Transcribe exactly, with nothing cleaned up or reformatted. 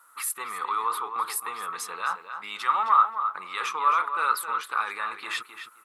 istemiyor, o yola sokmak istemiyor mesela diyeceğim ama hani yaş olarak da sonuçta ergenlik yaşı